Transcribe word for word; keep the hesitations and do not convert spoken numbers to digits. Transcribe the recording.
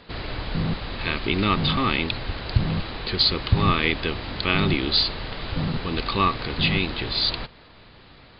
have enough time to supply the values when the clock changes.